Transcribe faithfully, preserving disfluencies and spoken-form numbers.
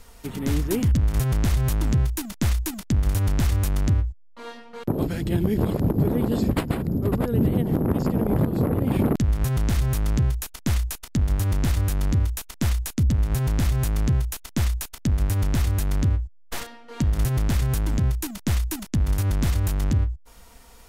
Taking it easy. I better get a move on. The leaders are reeling it in. It's going to be a close finish.